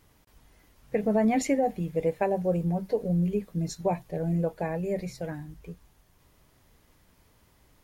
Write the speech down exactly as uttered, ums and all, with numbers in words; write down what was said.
Per guadagnarsi da vivere fa lavori molto umili come sguattero in locali e ristoranti.